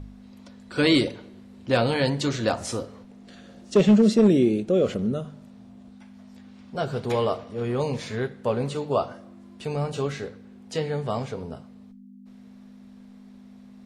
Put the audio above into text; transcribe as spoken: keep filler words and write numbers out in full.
可以，两个人就是两次。健身中心里都有什么呢？那可多了，有游泳池、保龄球馆、乒乓球室、健身房什么的。